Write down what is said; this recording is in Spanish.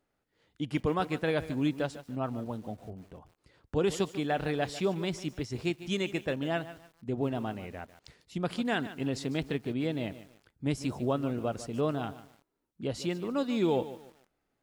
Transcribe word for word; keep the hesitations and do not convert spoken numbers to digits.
y que por más que traiga figuritas no arma un buen conjunto. Por eso que la relación Messi-P S G tiene que terminar de buena manera. ¿Se imaginan en el semestre que viene Messi jugando en el Barcelona y haciendo, no digo